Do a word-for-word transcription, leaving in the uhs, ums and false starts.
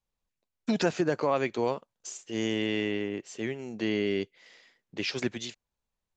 Tout à fait d'accord avec toi. C'est c'est une des, des choses les plus difficiles